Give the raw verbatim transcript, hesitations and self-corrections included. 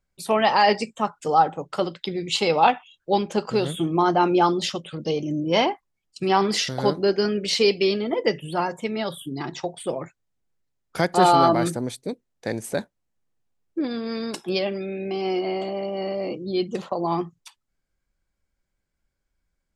Sonra elcik taktılar, böyle kalıp gibi bir şey var. Onu Hı hı. takıyorsun madem yanlış oturdu elin diye. Şimdi yanlış Hı hı. kodladığın bir şeyi beynine de düzeltemiyorsun, yani çok zor. Kaç yaşında Am, başlamıştın tenise? hmm, yirmi yedi falan.